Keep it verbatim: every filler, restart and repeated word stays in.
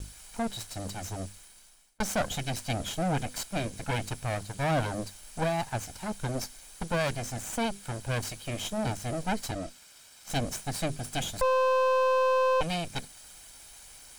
Protestantism. As such a distinction would exclude the greater part of Ireland, where, as it happens, the bird is as safe from persecution as in Britain, since the superstitious believe that